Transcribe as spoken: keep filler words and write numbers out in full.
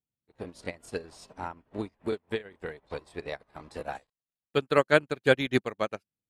circumstances, um, we, we're very, very pleased with the outcome today. Bentrokan terjadi di perbatasan